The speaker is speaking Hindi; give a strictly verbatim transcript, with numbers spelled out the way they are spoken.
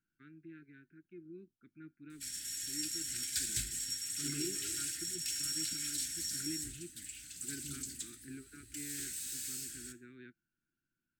मांग दिया गया था कि वो अपना पूरा शरीर को ढक के रखें, और वो एक्चुअली सारे समाज से पहले नहीं था। अगर आप एलोरा के गुफा में चला जाओ या